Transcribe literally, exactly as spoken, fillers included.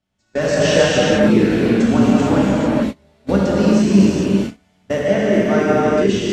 Best Chef of the Year in twenty twenty. What do these mean? That every bite of the dish